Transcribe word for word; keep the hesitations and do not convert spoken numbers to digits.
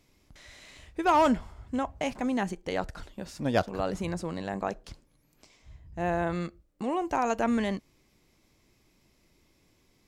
Hyvä on. No ehkä minä sitten jatkan, jos no jatka. Sulla oli siinä suunnilleen kaikki. Öm, mulla on täällä tämmönen